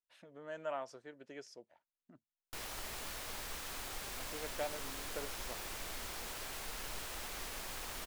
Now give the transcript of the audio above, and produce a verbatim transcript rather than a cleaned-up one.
بما إن العصافير بتيجي الصبح. أشوفك فعلًا إن أنت لسه صاحي.